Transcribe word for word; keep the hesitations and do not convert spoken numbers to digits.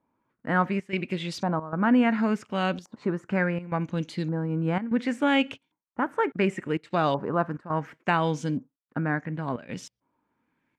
And obviously, because she spent a lot of money at host clubs, she was carrying one point two million yen, which is like, that's like basically twelve, eleven, twelve thousand American dollars.